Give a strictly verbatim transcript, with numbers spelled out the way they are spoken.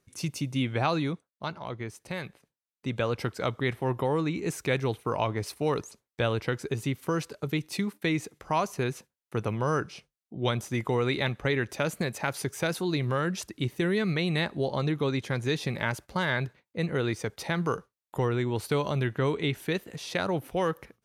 T T D value on August tenth. The Bellatrix upgrade for Gorlie is scheduled for August fourth. Bellatrix is the first of a two-phase process for the merge. Once the Gorlie and Praetor testnets have successfully merged, Ethereum mainnet will undergo the transition as planned in early September. Gorlie will still undergo a fifth shadow fork